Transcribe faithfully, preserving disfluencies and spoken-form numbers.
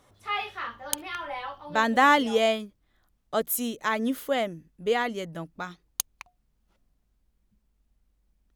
ใช่ค่ะแต่ตอนนี้ไม่เอาแล้วเอาบานดาเลียอติอันนี้เฟมเบอาเลียดงปะ